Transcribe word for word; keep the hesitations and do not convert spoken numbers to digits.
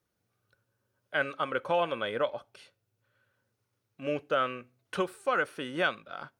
än amerikanerna i Irak mot en tuffare fiende